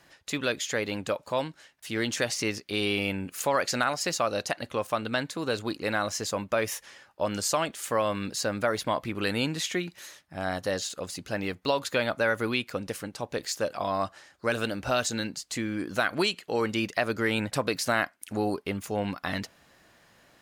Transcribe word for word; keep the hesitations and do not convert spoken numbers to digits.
two blokes trading dot com. If you're interested in Forex analysis, either technical or fundamental, there's weekly analysis on both on the site from some very smart people in the industry. Uh, there's obviously plenty of blogs going up there every week on different topics that are relevant and pertinent to that week, or indeed evergreen topics that will inform and